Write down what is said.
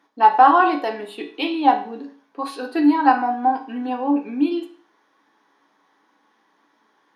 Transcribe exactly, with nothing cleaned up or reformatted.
La parole est à Monsieur Elie Aboud pour soutenir l'amendement numéro mille